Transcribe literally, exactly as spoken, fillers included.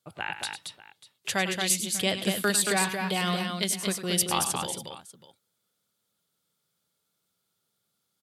that. Try to, Try just, to just get, get the first draft, draft down, down as quickly as possible. As possible.